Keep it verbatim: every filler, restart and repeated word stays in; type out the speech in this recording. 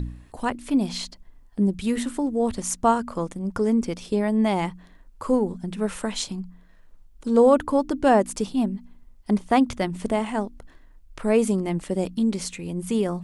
quite finished, and the beautiful water sparkled and glinted here and there, cool and refreshing. The Lord called the birds to him, and thanked them for their help, praising them for their industry and zeal.